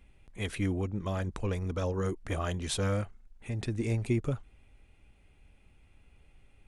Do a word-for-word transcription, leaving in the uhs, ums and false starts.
"If you wouldn't mind pulling the bell rope behind you, sir," hinted the innkeeper.